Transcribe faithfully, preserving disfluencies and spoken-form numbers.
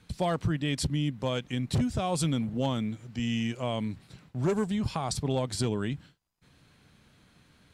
far predates me, but in two thousand one, the um, Riverview Hospital Auxiliary